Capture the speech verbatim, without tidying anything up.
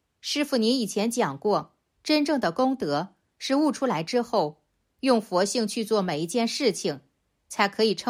师父您以前讲过，真正的功德是悟出来之后，用佛性去做每一件事情，才可以称